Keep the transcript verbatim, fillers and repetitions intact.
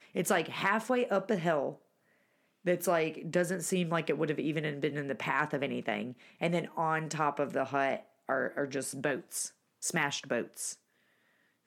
It's like halfway up a hill that's like, doesn't seem like it would have even been in the path of anything. And then on top of the hut are, are just boats, smashed boats.